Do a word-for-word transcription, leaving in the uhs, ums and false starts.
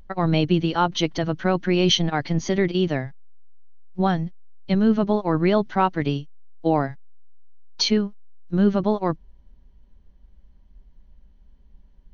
or may be the object of appropriation are considered either one. Immovable or real property, or two. Movable or